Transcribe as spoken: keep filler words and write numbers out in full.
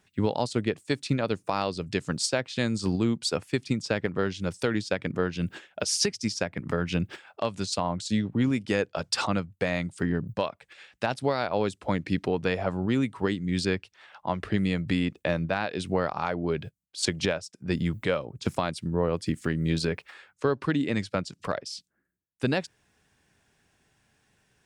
You will also get fifteen other files of different sections, loops, a fifteen second version, a thirty second version, a sixty second version of the song. So you really get a ton of bang for your buck. That's where I always point people. They have really great music on Premium Beat, and that is where I would suggest that you go to find some royalty-free music for a pretty inexpensive price. The next